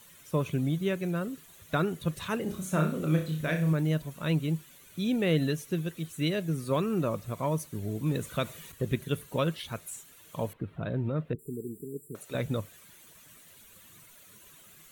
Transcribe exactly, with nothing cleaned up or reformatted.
Social Media genannt. Dann total interessant, und da möchte ich gleich nochmal näher drauf eingehen, E-Mail-Liste wirklich sehr gesondert herausgehoben. Mir ist gerade der Begriff Goldschatz aufgefallen. Ne? Vielleicht können wir den Begriff jetzt gleich noch